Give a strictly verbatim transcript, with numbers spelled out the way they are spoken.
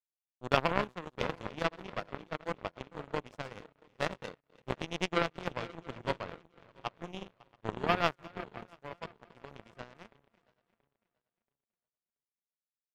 উদাহৰণস্বৰূপে, যদি আপুনি বাতৰি কাকত বাতিল কৰিব বিচাৰে, তেন্তে প্ৰতিনিধিগৰাকীয়ে হয়তো সুধিব পাৰে, আপুনি ঘৰুৱা ৰাজনীতিৰ সংস্পৰ্শত থাকিব নিবিচাৰেনে?